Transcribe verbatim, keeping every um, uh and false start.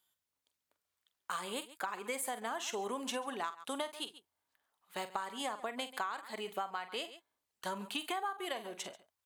આ એક કાયદેસરના શોરૂમ જેવું લાગતું નથી. વેપારી આપણને કાર ખરીદવા માટે ધમકી કેમ આપી રહ્યો છે?